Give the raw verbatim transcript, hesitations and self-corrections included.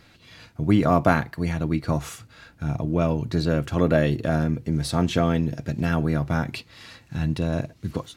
We are back. We had a week off, uh, a well-deserved holiday um, in the sunshine, but now we are back, and uh, we've got